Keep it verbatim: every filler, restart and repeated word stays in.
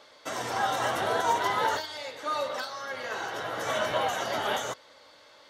Hey, Coach, how are you?